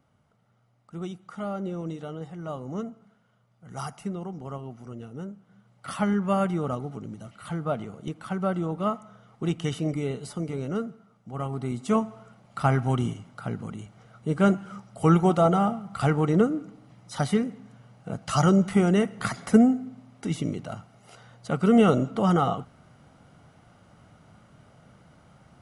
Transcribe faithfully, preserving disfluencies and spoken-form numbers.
그리고 이 크라니온이라는 헬라음은 라틴어로 뭐라고 부르냐면 칼바리오라고 부릅니다. 칼바리오. 이 칼바리오가 우리 개신교의 성경에는 뭐라고 되어 있죠? 갈보리, 갈보리. 그러니까 골고다나 갈보리는 사실 다른 표현의 같은 뜻입니다. 자, 그러면 또 하나